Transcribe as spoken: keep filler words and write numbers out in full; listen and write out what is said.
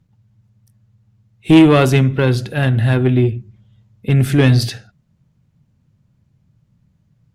He was impressed and heavily influenced